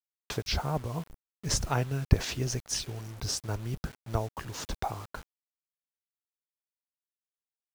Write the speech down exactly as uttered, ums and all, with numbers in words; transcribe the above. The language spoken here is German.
Twitch Harbor ist eine der vier Sektionen des Namib-Naukluft Park.